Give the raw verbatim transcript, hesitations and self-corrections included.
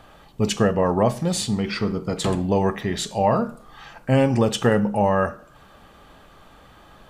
Let's grab our roughness and make sure that that's our lowercase r. And let's grab our